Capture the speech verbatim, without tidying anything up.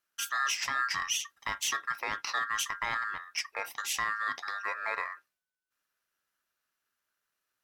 These changes that signify Trudy's abandonment of the same woodland mother.